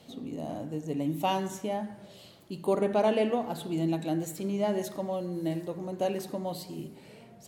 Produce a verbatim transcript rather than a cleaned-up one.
su vida desde la infancia, y corre paralelo a su vida en la clandestinidad. Es como en el documental, es como si